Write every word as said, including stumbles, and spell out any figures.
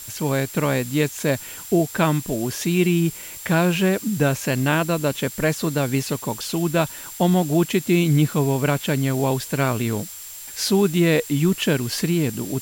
svoje troje djece u kampu u Siriji, kaže da se nada da će presuda Visokog suda omogućiti njihovo vraćanje u Australiju. Sud je jučer u srijedu